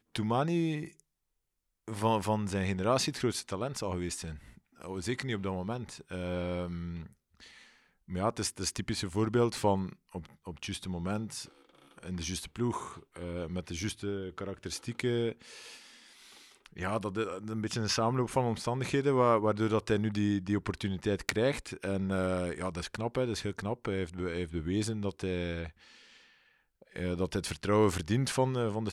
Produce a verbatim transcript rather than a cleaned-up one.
Toumani van, van zijn generatie het grootste talent zou geweest zijn. Oh, zeker niet op dat moment. Um, maar ja, het is, het is het typische voorbeeld van op, op het juiste moment, in de juiste ploeg, uh, met de juiste karakteristieken. Ja, dat is een beetje een samenloop van omstandigheden, waardoor dat hij nu die, die opportuniteit krijgt. En uh, ja, dat is knap, hè. Dat is heel knap. Hij heeft, be, hij heeft bewezen dat hij, uh, dat hij het vertrouwen verdient van, uh, van de